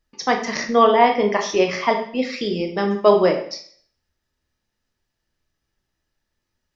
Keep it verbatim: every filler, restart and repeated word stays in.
Mae technoleg yn gallu eich helpu chi mewn bywyd.